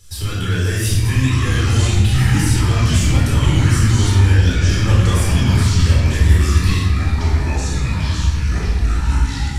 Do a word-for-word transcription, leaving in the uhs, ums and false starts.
Semaine de la laïcité également qui sera ce matin au lycée professionnel Léonard Darcy, donc il y a la laïcité.